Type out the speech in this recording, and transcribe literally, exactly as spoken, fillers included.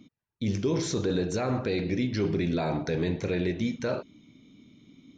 Il dorso delle zampe è grigio brillante mentre le dita